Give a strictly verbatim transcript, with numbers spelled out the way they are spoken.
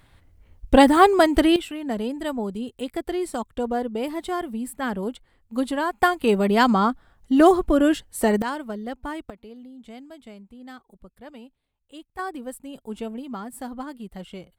પ્રધાનમંત્રી શ્રી નરેન્દ્ર મોદી એકત્રીસ ઓક્ટોબર બે હજાર વીસના રોજ ગુજરાતના કેવડિયામાં લોહપુરુષ સરદાર વલ્લભભાઈ પટેલની જન્મજયંતિના ઉપક્રમે એકતા દિવસની ઉજવણીમાં સહભાગી થશે.